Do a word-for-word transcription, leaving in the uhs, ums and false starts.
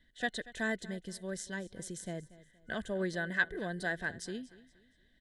Shattuck tried to make his voice light as he said, "Not always unhappy ones, I fancy."